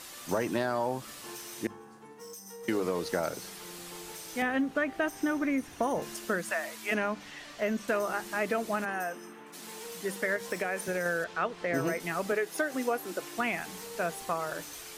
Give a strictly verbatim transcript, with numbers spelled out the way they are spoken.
right now, two of those guys. Yeah, and like that's nobody's fault per se, you know. And so I, I don't want to disparage the guys that are out there mm-hmm. right now, but it certainly wasn't the plan thus far.